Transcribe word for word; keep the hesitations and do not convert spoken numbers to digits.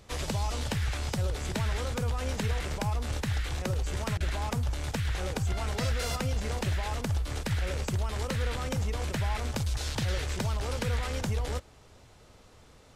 At the bottom. Hey, look, you want a little bit of onions, you don't at the bottom. Hey, look, you want at the bottom. Hey, look, you want a little bit of onions, you don't at the bottom. Hey, look, you want a little bit of onions, you don't at the bottom. Hey, look, you want a little bit of onions, you don't.